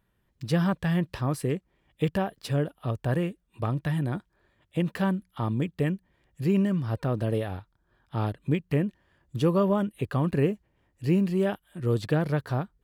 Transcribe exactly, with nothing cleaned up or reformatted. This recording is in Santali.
ᱡᱟᱦᱟᱸ ᱛᱟᱦᱮᱸᱱ ᱴᱷᱟᱣ ᱥᱮ ᱮᱴᱟᱜ ᱪᱷᱟᱹᱲ ᱟᱣᱛᱟᱨᱮ ᱵᱟᱝ ᱛᱟᱦᱮᱸᱱᱟ, ᱮᱱᱠᱷᱟᱱ ᱟᱢ ᱢᱤᱫᱴᱮᱱ ᱨᱤᱱ ᱮᱢ ᱦᱟᱛᱟᱣ ᱫᱟᱲᱮᱭᱟᱜᱼᱟ ᱟᱨ ᱢᱤᱫᱴᱮᱱ ᱡᱚᱜᱟᱣᱟᱱ ᱮᱠᱟᱣᱩᱱᱴ ᱨᱮ ᱨᱤᱱ ᱨᱮᱭᱟᱜ ᱨᱳᱡᱜᱟᱨ ᱨᱟᱠᱷᱟ